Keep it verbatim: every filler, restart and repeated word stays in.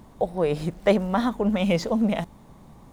โอ้โหเต็มมากคุณเมย์ช่วงเนี้ย